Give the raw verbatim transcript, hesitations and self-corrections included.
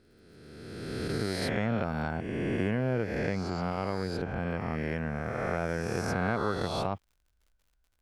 Things not always dependent on the internet, rather it's a network of software